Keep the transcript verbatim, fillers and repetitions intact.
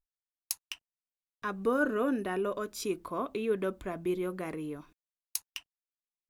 aboro ndalo ochiko iyudo prabiriyo gariyo.